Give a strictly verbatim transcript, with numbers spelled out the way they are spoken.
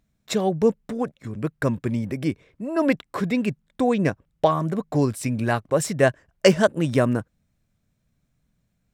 ꯆꯥꯎꯕ ꯄꯣꯠ ꯌꯣꯟꯕ ꯀꯝꯄꯅꯤꯗꯒꯤ ꯅꯨꯃꯤꯠ ꯈꯨꯗꯤꯡꯒꯤ ꯇꯣꯏꯅ ꯄꯥꯝꯗꯕ ꯀꯣꯜꯁꯤꯡ ꯂꯥꯛꯄ ꯑꯁꯤꯗ ꯑꯩꯍꯥꯛꯅ ꯌꯥꯝꯅ